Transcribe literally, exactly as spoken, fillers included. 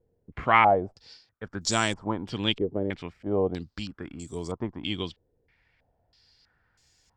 surprised if the Giants went into Lincoln Financial Field and beat the Eagles. I think the Eagles